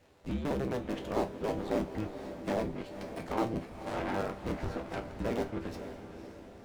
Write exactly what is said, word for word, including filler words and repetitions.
Diejenigen bestraft werden sollten, die eigentlich gar nicht, äh, nicht so verlängert wird.